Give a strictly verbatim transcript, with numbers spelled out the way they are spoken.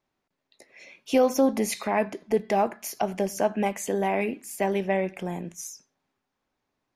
He also described the ducts of the submaxillary salivary glands.